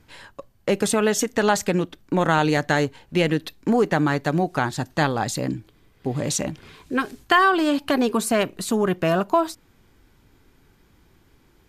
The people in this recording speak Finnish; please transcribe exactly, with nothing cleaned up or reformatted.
Eikö se ole sitten laskenut moraalia tai vienyt muita maita mukaansa tällaiseen puheeseen? No tämä oli ehkä niinku se suuri pelko.